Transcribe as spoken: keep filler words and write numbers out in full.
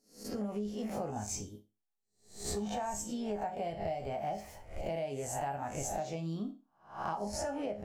spoustu nových informací. Součástí je také P D F, které je zdarma ke stažení a obsahuje